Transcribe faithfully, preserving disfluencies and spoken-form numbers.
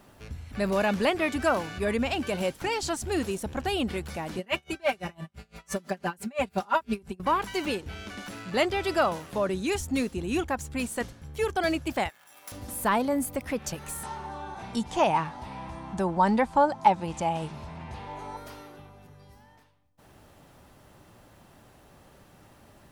Med våran blender to go gör du med enkelhet fräscha smoothies och proteindrycker direkt i bägaren som kan tas med för avnjutning vart du vill. Blender to go får du just nu till julklappspriset fjorton nittiofem. Silence the critics. IKEA. The wonderful everyday.